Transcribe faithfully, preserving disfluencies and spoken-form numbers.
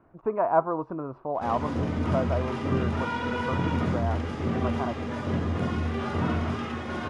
thing I ever listened to this full album is because I was here listening to the first two tracks and like kind of